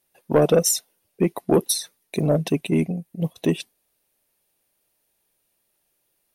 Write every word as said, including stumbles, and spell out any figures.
War das "Big Woods" genannte Gegend noch dicht